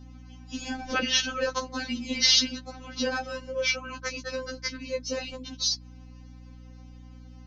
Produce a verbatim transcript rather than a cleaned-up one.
iyiyumva rishobora kumara ibyishimo ry'abantu bashobora kwitanga ko ibihe byahindutse